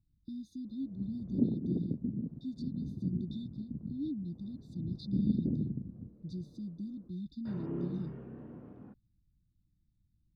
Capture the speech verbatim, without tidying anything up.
ऐसे भी बुरे दिन आते हैं कि जब इस जिंदगी का कोई मतलब समझ नहीं आता, जिससे दिल बैठने लगता है।